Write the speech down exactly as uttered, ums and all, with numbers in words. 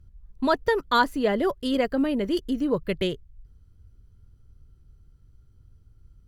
మొత్తం ఆసియాలో ఈ రకమైనది ఇది ఒక్కటే.